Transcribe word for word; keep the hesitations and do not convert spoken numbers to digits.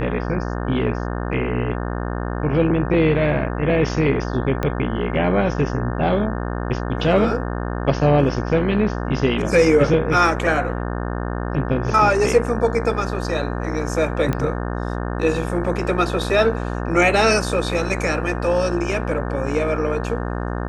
intereses y este pues realmente era, era ese sujeto que llegaba, se sentaba, escuchaba, Ajá. pasaba los exámenes y se iba. Se iba. Eso, ah, claro. Entonces, no, yo sí fui un poquito más social en ese aspecto. Yo sí fui un poquito más social. No era social de quedarme todo el día, pero podía haberlo hecho.